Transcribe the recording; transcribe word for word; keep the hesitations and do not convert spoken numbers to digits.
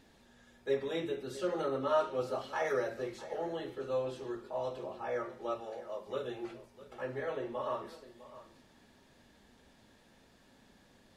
They believed that the Sermon on the Mount was a higher ethics only for those who were called to a higher level of living, primarily monks.